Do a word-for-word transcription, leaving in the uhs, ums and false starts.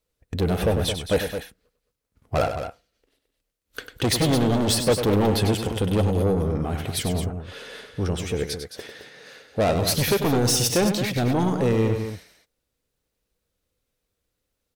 et de l'information. Bref. Voilà. voilà. Je t'explique, je sais pas tout le monde, c'est juste pour te dire en gros euh, ma réflexion, euh, où j'en suis avec ça. Voilà, donc ce qui fait qu'on a un système qui finalement est